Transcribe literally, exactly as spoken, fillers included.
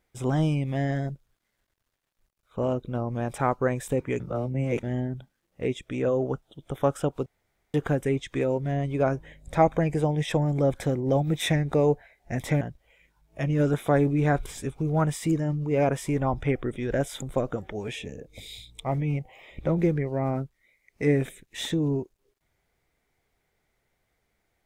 It's lame, man. Fuck no, man. Top rank stipulate, uh, man. H B O, what, what the fuck's up with cuts H B O, man? You got Top Rank is only showing love to Lomachenko and Ter Any other fight we have to, if we want to see them, we gotta see it on pay per view. That's some fucking bullshit. I mean, don't get me wrong. If shoot.